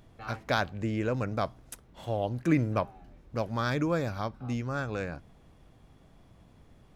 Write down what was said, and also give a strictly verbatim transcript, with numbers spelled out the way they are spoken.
อากาศดีแล้วเหมือนแบบหอมกลิ่นแบบดอกไม้ด้วยอะครับดีมากเลยอะ